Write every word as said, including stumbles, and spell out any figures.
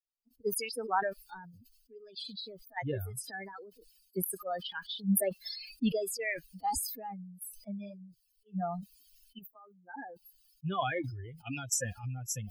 because there's a lot of um, relationships that yeah. doesn't start out with physical attractions. Like, you guys are best friends, and then, you know, you fall in love. No, I agree. I'm not saying I'm not saying